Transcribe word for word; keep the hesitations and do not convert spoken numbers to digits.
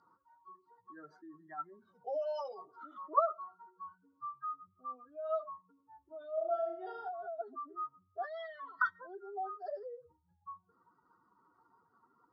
Yo, Steve, you got me? Oh! Woo! Oh, yo! Oh, my God! Ah! Look at my face!